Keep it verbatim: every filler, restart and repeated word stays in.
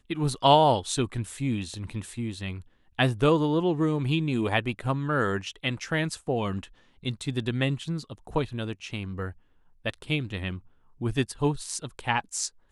It was all so confused and confusing, as though the little room he knew had become merged and transformed into the dimensions of quite another chamber, that came to him with its hosts of cats